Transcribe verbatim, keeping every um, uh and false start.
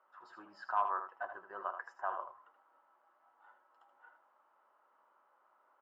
which we discovered at the Villa Castello.